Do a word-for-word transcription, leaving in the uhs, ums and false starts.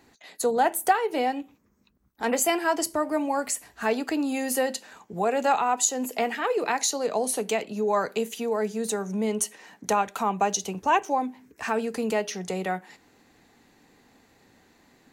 So let's dive in, understand how this program works, how you can use it, what are the options, and how you actually also get your, if you are a user of mint dot com budgeting platform, how you can get your data